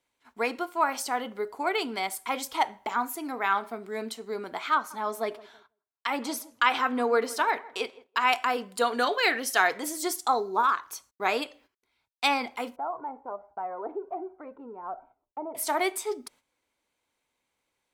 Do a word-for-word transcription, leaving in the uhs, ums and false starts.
Right before I started recording this, I just kept bouncing around from room to room of the house. And I was like, I just, I have nowhere to start. It, I, I don't know where to start. This is just a lot, right? And I felt myself spiraling and freaking out. And it started to